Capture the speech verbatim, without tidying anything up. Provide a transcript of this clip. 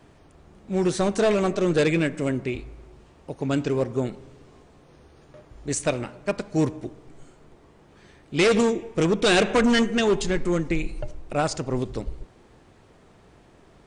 మూడు సంవత్సరాల అనంతరం జరిగినటువంటి ఒక మంత్రివర్గం విస్తరణ గత కూర్పు లేదు, ప్రభుత్వం ఏర్పడిన వెంటనే వచ్చినటువంటి రాష్ట్ర ప్రభుత్వం